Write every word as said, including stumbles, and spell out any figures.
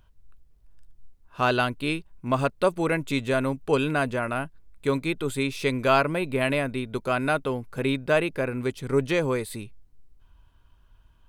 ਹਾਲਾਂਕਿ, ਮਹੱਤਵਪੂਰਣ ਚੀਜ਼ਾਂ ਨੂੰ ਭੁੱਲ ਨਾ ਜਾਣਾ ਕਿਉਂਕਿ ਤੁਸੀਂ ਸ਼ਿੰਗਾਰਮਈ ਗਹਿਣਿਆਂ ਦੀ ਦੁਕਾਨਾਂ ਤੋਂ ਖਰੀਦਦਾਰੀ ਕਰਨ ਵਿੱਚ ਰੁੱਝੇ ਹੋਏ ਸੀ।